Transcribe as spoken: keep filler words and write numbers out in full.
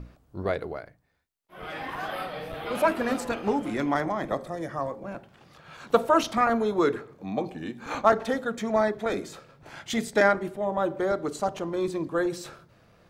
right away. It was like an instant movie in my mind. I'll tell you how it went. The first time we would monkey, I'd take her to my place. She'd stand before my bed with such amazing grace.